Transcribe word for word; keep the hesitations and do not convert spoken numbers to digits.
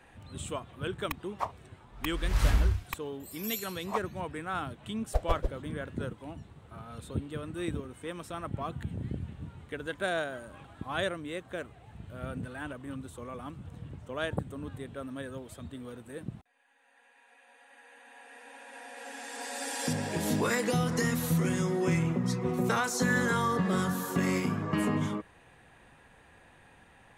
Vishwa, welcome to View-Gun channel. So, இன்னைக்கு நம்ம எங்க இருக்கோம் அப்படினா Kings Park அப்படிங்கற இடத்துல இருக்கோம். சோ இங்க வந்து இது ஒரு ஃபேமஸான பார்க். கிட்டத்தட்ட ஆயிரம் ஏக்கர் இந்த லேண்ட் அப்படி வந்து சொல்லலாம். தொள்ளாயிரத்து தொண்ணூற்று எட்டு அந்த மாதிரி ஏதோ சம்திங் வருது. We go different ways, thoughts and all my faith.